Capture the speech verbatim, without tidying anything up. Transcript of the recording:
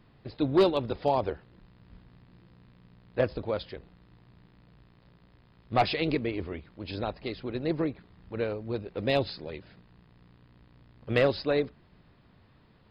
It's the will of the Father. That's the question. Mash'enge be'ivri, which is not the case with an ivri, with a, with a male slave. A male slave